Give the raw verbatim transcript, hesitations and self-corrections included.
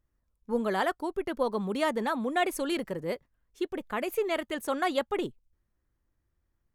உங்களால கூப்பிட்டு போக முடியாதுன்னா முன்னாடி சொல்லிருக்கிறது, இப்படி கடைசி நேரத்தில் சொன்னா எப்படி?